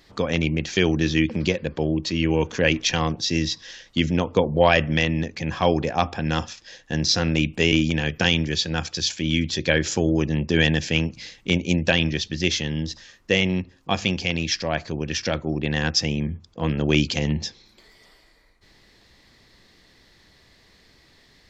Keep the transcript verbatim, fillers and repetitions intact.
got any midfielders who can get the ball to you or create chances. You've not got wide men that can hold it up enough and suddenly be, you know, dangerous enough just for you to go forward and do anything in, in dangerous positions. Then I think any striker would have struggled in our team on the weekend.